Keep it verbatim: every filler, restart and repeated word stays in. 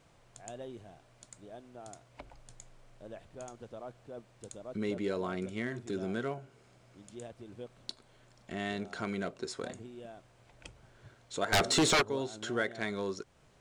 Maybe a line here through the middle and coming up this way. So I have two circles, two rectangles,